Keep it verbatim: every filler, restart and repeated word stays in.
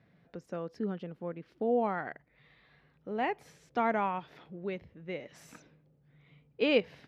Episode two hundred forty-four. Let's start off with this. If